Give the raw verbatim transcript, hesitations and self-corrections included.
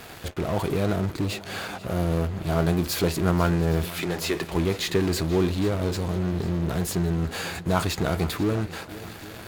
auch ehrenamtlich. Äh, ja, und dann gibt es vielleicht immer mal eine finanzierte Projektstelle, sowohl hier als auch in, in einzelnen Nachrichtenagenturen.